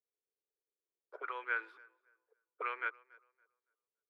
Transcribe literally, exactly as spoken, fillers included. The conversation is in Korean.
그러면서 그러면